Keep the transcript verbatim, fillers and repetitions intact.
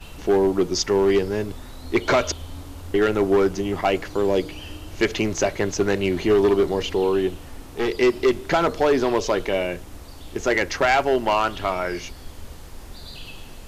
forward with the story, and then it cuts. You're in the woods and you hike for like fifteen seconds, and then you hear a little bit more story. And it it, it kind of plays almost like a, it's like a travel montage